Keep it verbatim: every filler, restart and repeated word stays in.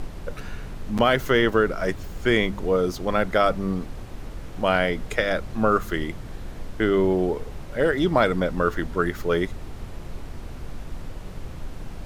My favorite, I think, was when I'd gotten my cat Murphy, who Eric, you might have met Murphy briefly.